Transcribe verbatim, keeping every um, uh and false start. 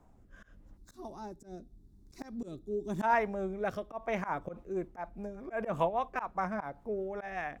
เขาอาจจะแค่เบื่อกูก็ได้มึงแล้วเขาก็ไปหาคนอื่นแป๊บนึงแล้วเดี๋ยวเขาก็กลับมาหากูแหละ